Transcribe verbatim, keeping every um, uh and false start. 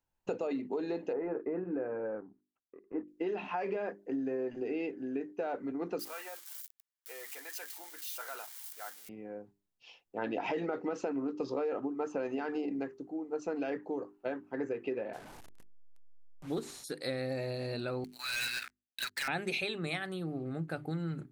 انت طيب قول لي انت ايه ايه ال- ايه إيه الحاجه اللي اللي ايه اللي انت من وانت صغير آه، كان نفسك تكون بتشتغلها يعني آه، يعني حلمك مثلا من وانت صغير اقول مثلا يعني انك تكون مثلا لعيب كوره فاهم حاجه زي كده يعني. بص، آه لو لو كان عندي حلم يعني وممكن اكون